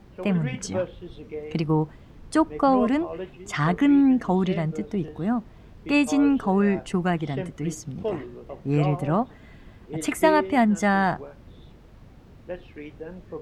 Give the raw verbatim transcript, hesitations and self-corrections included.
때문이지요. 그리고 쪽거울은 작은 거울이란 뜻도 있고요. 깨진 거울 조각이란 뜻도 있습니다. 예를 들어 책상 앞에 앉아